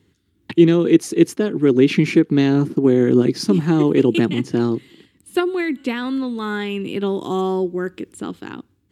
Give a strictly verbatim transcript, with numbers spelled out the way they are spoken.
You know, it's it's that relationship math where like somehow it'll balance out. Somewhere down the line, it'll all work itself out.